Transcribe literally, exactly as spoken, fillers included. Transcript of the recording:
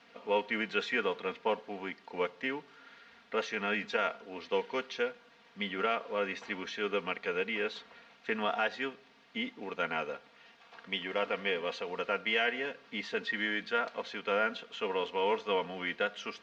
la utilització del transport públic col·lectiu, racionalitzar l'ús del cotxe, millorar la distribució de mercaderies, fent-la àgil i ordenada, millorar també la seguretat viària i sensibilitzar els ciutadans sobre els valors de la mobilitat sostenible.